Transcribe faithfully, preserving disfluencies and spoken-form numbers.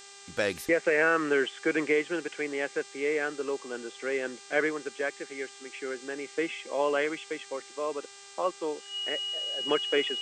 Beggs. Yes, I am. There's good engagement between the S F P A and the local industry, and everyone's objective here is to make sure as many fish, all Irish fish first of all, but also uh, as much fish as